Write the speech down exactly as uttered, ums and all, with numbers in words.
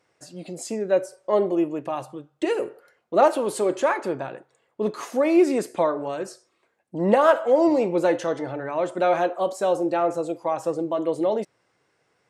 You can see that that's unbelievably possible to do. Well, that's what was so attractive about it. Well, the craziest part was, not only was I charging one hundred dollars, but I had upsells and downsells and cross-sells and bundles and all these